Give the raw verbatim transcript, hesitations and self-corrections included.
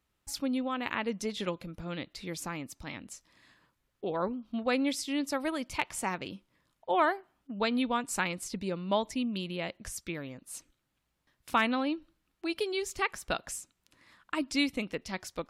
That's when you want to add a digital component to your science plans, or when your students are really tech savvy, or when you want science to be a multimedia experience. Finally, we can use textbooks. I do think that textbooks